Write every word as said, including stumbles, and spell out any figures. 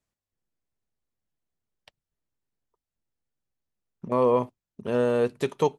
اه اه. آه، التيك توك.